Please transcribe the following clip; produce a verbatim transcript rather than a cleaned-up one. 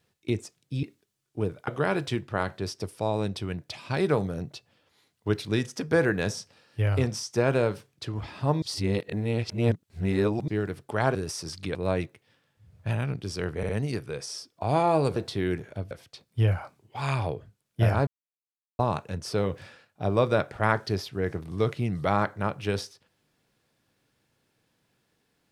It's e- with a gratitude practice to fall into entitlement, which leads to bitterness, yeah. instead of to hum spirit of gratitude is give like, man, I don't deserve any of this. All of attitude of it. Yeah. Wow. Yeah. I've a lot. And so I love that practice, Rick, of looking back, not just